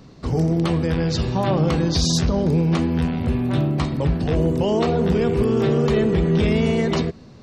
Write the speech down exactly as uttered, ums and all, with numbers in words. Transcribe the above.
Cold and as hard as stone, my poor boy whimpered and began to